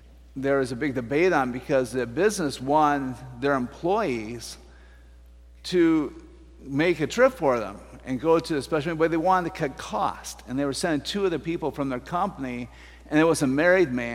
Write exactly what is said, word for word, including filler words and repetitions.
there is a big debate on, because the business want their employees to make a trip for them and go to a special meeting, but they wanted to cut cost. And they were sending two other people from their company, and it was a married man.